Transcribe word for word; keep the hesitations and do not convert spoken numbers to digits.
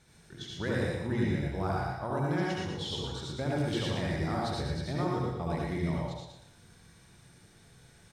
Red, green, and black are a natural source of beneficial antioxidants and other polyphenols.